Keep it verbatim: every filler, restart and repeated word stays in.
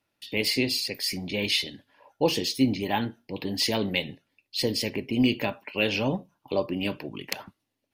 espècies s'extingeixen o s'extingiran potencialment sense que tingui cap ressò a l'opinió pública.